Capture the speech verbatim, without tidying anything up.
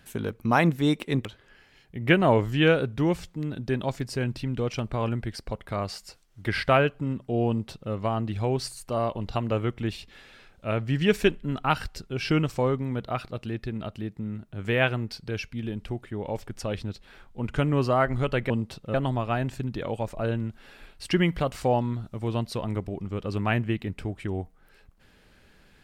Philipp, mein Weg in... Genau, wir durften den offiziellen Team Deutschland Paralympics Podcast gestalten und äh, waren die Hosts da und haben da wirklich, äh, wie wir finden, acht äh, schöne Folgen mit acht Athletinnen und Athleten während der Spiele in Tokio aufgezeichnet und können nur sagen, hört da gerne und äh, nochmal rein, findet ihr auch auf allen Streaming-Plattformen, wo sonst so angeboten wird. Also mein Weg in Tokio.